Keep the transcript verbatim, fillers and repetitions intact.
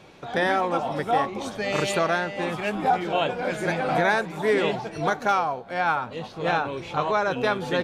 Hotel, como é que é? Restaurante. Grande View. Macau. Yeah, yeah. Agora temos aqui.